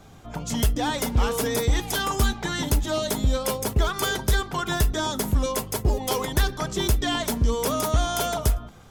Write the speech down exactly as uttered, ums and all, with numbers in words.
Chidai, I say if you want to enjoy yo, come and jump on the dance floor. Unga wina ko chidai yo.